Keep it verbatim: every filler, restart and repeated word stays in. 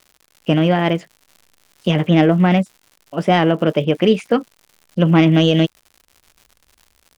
que no iba a dar eso. Y al final los manes, o sea, lo protegió Cristo, los manes no, no